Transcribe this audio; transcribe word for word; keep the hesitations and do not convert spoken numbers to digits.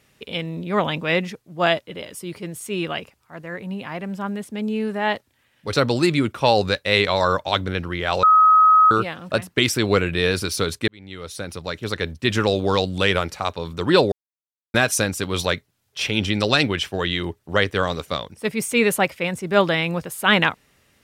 in your language what it is. So you can see, like, are there any items on this menu that... Which I believe you would call the A R, augmented reality. Yeah, okay. That's basically what it is. So it's giving you a sense of, like, here's like a digital world laid on top of the real world. In that sense, it was like changing the language for you right there on the phone. So if you see this, like, fancy building with a sign out